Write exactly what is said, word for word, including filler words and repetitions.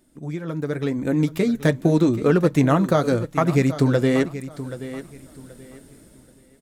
உயிரிழந்தவர்களின் எண்ணிக்கை தற்போது எழுபத்தி நான்காக அதிகரித்துள்ளது.